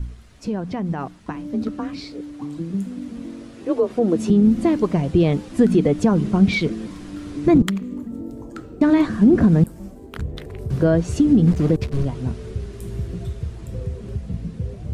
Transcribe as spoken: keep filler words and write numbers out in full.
却要占到百分之八十。如果父母亲再不改变自己的教育方式，那你将来很可能个新民族的成员了。